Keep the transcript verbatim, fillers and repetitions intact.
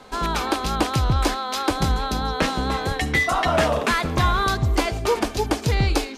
My dog says whoop whoop till you